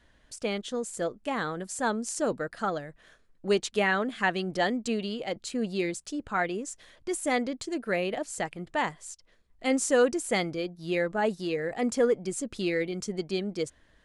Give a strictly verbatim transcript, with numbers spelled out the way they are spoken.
substantial silk gown of some sober color, which gown, having done duty at two years' tea parties, descended to the grade of second best, and so descended year by year until it disappeared into the dim distance.